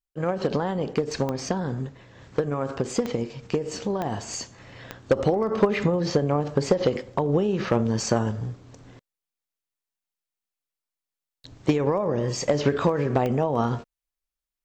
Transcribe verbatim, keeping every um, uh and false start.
The North Atlantic gets more sun, the North Pacific gets less. The polar push moves the North Pacific away from the sun. The auroras, as recorded by NOAA,